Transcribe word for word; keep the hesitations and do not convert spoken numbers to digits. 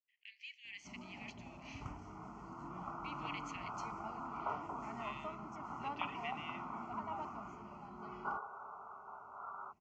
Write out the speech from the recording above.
wie war das für dich? Hast du, wie war die Zeit? Natürlich, wenn ich